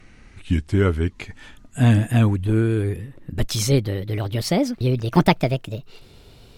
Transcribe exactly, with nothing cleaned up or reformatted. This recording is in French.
qui étaient avec un, un ou deux baptisés de, de leur diocèse. Il y a eu des contacts avec des,